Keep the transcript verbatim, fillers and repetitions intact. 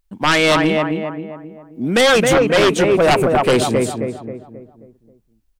Miami, Miami. Major, major, major playoff implications.